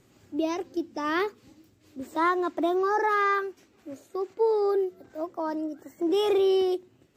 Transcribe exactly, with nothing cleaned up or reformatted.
biar kita bisa ngeprank orang, musuh pun, atau kawan kita sendiri.